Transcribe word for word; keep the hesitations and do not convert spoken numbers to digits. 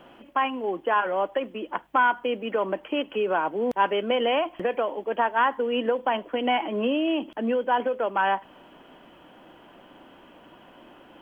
ပိုင်းကိုကြတော့တိတ်ပြီးအပါပေးပြီးတော့မထည့်ခဲ့ပါဘူးဒါပေမဲ့လည်းလွှတ်တော်ဥက္ကဋ္ဌကသူ၏လုပ်ပိုင်ခွင့်နဲ့အညီအမျိုးသားလွှတ်တော်မှာ